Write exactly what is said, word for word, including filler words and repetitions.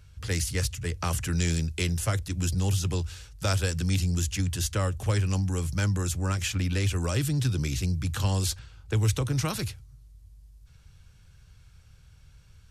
place yesterday afternoon. In fact, it was noticeable that uh, the meeting was due to start. Quite a number of members were actually late arriving to the meeting because they were stuck in traffic.